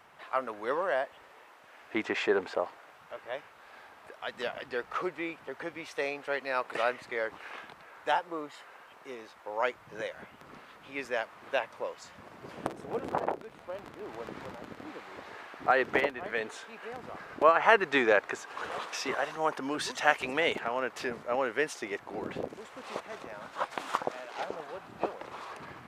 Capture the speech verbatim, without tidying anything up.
I don't know where we're at. He just shit himself. Okay. I, there, there could be there could be stains right now because I'm scared. That moose is right there. He is that that close. So what does my good friend do when, when I see the moose? I abandoned Vince. He bails on me. Well, I had to do that because, see, I didn't want the moose attacking me. I wanted to. I wanted Vince to get gored. Moose puts his head down, and I don't know what he's doing.